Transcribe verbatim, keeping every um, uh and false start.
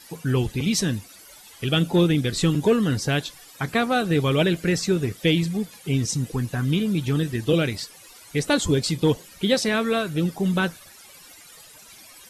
lo utilizan. El banco de inversión Goldman Sachs acaba de evaluar el precio de Facebook en cincuenta mil millones de dólares. Es tal su éxito que ya se habla de un comeback